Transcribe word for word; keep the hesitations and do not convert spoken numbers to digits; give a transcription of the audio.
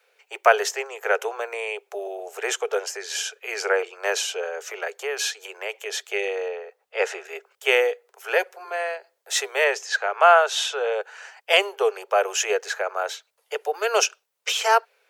Οι Παλαιστίνοι κρατούμενοι που βρίσκονταν στις Ισραηλινές φυλακές, γυναίκες και έφηβοι. Και βλέπουμε σημαίες της Χαμάς, έντονη παρουσία της Χαμάς. Επομένως, ποια